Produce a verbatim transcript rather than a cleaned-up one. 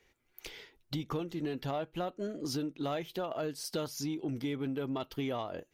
Die Kontinentalplatten sind leichter als das sie umgebende Material.